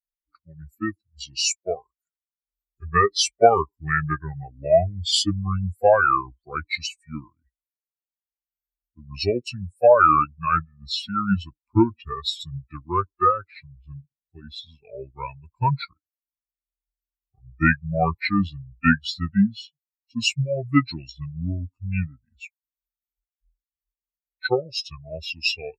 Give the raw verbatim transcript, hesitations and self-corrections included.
twenty-fifth was a spark, and that spark landed on a long simmering fire of righteous fury. The resulting fire ignited a series of protests and direct actions in places all around the country, from big marches in big cities to small vigils in rural communities. Charleston also saw